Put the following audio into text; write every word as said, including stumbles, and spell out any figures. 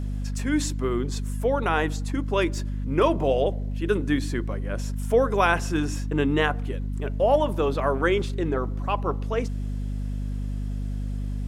two spoons, four knives, two plates, no bowl. She doesn't do soup, I guess. Four glasses and a napkin. And all of those are arranged in their proper place.